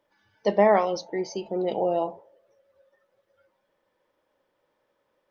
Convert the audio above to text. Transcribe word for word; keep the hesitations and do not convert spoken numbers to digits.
The barrel is greasy from the oil.